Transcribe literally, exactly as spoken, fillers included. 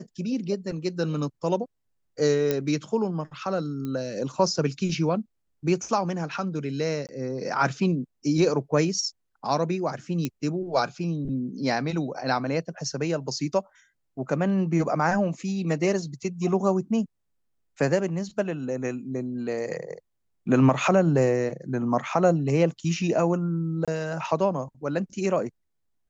كبير جدا جدا من الطلبه آه، بيدخلوا المرحله ال- الخاصه بالكي جي واحد، بيطلعوا منها الحمد لله آه، عارفين يقروا كويس عربي، وعارفين يكتبوا، وعارفين يعملوا العمليات الحسابيه البسيطه، وكمان بيبقى معاهم في مدارس بتدي لغه واتنين. فده بالنسبه لل... لل... لل... للمرحله اللي... للمرحله اللي هي الكيجي او الحضانه. ولا انت ايه رايك؟